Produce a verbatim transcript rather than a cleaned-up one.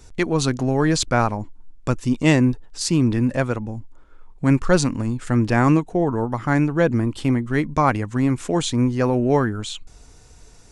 It was a glorious battle, but the end seemed inevitable, when presently from down the corridor behind the red men came a great body of reinforcing yellow warriors.